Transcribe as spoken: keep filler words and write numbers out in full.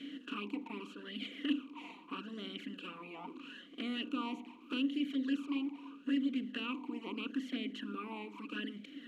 take it personally. Have a laugh and carry on. Alright guys, thank you for listening. We will be back with an episode tomorrow regarding